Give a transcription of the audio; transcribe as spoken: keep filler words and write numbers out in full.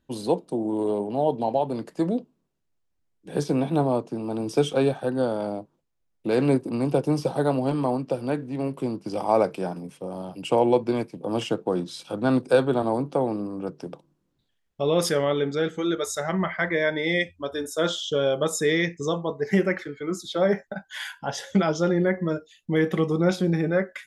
بالظبط، و- ونقعد مع بعض نكتبه، بحيث ان احنا ما, ت- ما ننساش اي حاجة. لان ان انت هتنسى حاجة مهمة وانت هناك دي ممكن تزعلك يعني. فان شاء الله الدنيا تبقى ماشية كويس. خلينا نتقابل انا وانت ونرتبها. خلاص يا معلم زي الفل، بس اهم حاجه يعني ايه، ما تنساش آه، بس ايه تظبط دنيتك في الفلوس شويه عشان عشان هناك ما, ما يطردوناش من هناك.